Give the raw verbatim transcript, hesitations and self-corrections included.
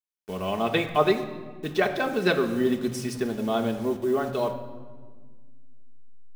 Spot on. I think I think the jack jumpers have a really good system at the moment. We won't dive